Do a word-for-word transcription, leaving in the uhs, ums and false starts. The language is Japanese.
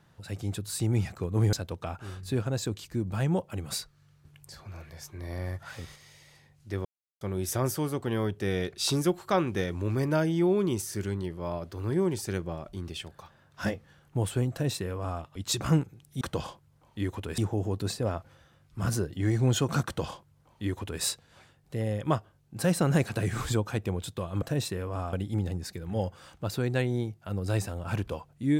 最近ちょっと睡眠薬を飲みましたとか、うん、そういう話を聞く場合もあります。そうなんですね、はい、ではその遺産相続において親族間で揉めないようにするにはどのようにすればいいんでしょうか。はい、もうそれに対しては一番いいということです。いい方法としてはまず遺言書を書くということです。で、まあ財産ない方は遺言書を書いてもちょっとあんま大してはあまり意味ないんですけども、まあ、それなりにあの財産があるという